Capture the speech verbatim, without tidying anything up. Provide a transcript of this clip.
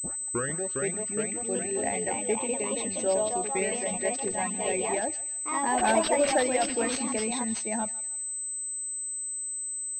with beautiful and updated collections of footwear and dress designing ideas. बहुत सारी आपको ऐसी कलेक्शंस यहाँ